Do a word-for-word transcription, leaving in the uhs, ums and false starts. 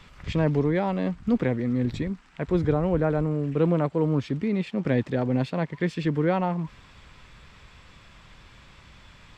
și n-ai buruiană, nu prea vin milcii. Ai pus granule, alea nu rămân acolo mult și bine și nu prea ai treabă. Așa că crește și buruiana.